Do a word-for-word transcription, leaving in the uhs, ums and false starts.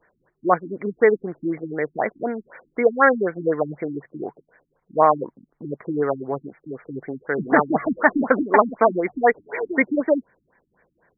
Like, you can see the confusion in their face, and the irony of me writing this book while my two-year-old wasn't still sleeping through the night. That wasn't the last time we spoke, because of